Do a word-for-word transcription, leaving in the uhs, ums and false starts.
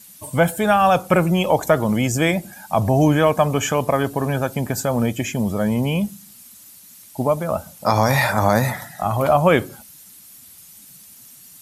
Ve finále první oktagon výzvy a bohužel tam došel pravděpodobně zatím ke svému nejtěžšímu zranění. Kuba Běle. Ahoj, ahoj. Ahoj, ahoj.